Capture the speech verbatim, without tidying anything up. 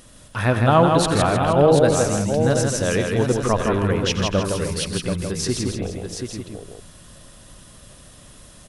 I have now described all that seemed necessary for the proper arrangement of things within the city wall.